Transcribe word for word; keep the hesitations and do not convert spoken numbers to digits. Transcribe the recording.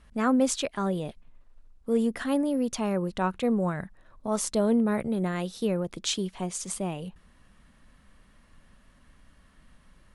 Now, Mister Elliot, will you kindly retire with Doctor Moore, while Stone, Martin, and I hear what the chief has to say?"